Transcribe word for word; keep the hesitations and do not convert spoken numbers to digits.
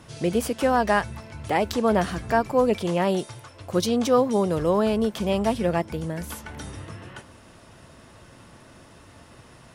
メディセキュアが大規模なハッカー攻撃に遭い、個人情報の漏洩に懸念が広がっています。